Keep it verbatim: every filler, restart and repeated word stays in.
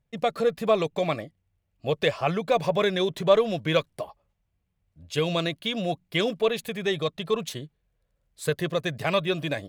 ଚାରିପାଖରେ ଥିବା ଲୋକମାନେ ମୋତେ ହାଲୁକା ଭାବରେ ନେଉଥିବାରୁ ମୁଁ ବିରକ୍ତ, ଯେଉଁମାନେ କି ମୁଁ କେଉଁ ପରିସ୍ଥିତି ଦେଇ ଗତି କରୁଛି ସେଥିପ୍ରତି ଧ୍ୟାନ ଦିଅନ୍ତି ନାହିଁ।